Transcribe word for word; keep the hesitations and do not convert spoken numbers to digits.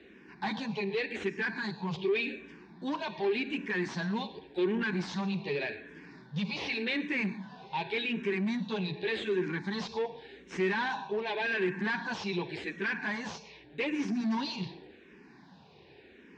Hay que entender que se trata de construir una política de salud con una visión integral. Difícilmente aquel incremento en el precio del refresco será una bala de plata si lo que se trata es de disminuir